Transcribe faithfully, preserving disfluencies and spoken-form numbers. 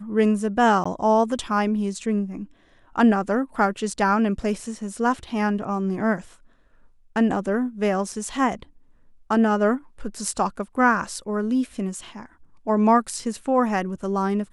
rings a bell all the time he is drinking. Another crouches down and places his left hand on the earth. Another veils his head. Another puts a stalk of grass or a leaf in his hair, or marks his forehead with a line of